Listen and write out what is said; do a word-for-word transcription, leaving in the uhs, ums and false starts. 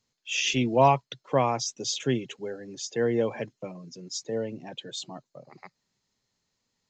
She walked across the street wearing stereo headphones and staring at her smartphone.